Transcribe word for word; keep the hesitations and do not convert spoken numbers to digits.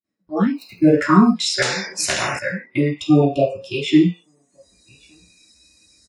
Obliged to go to college, sir, said Arthur, in a tone of deprecation.